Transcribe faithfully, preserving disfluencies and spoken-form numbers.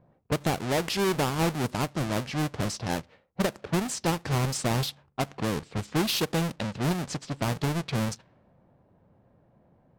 Get that luxury ride without the luxury price tag. Hit up quince.com slash upgrade for free shipping and three hundred sixty-five day returns.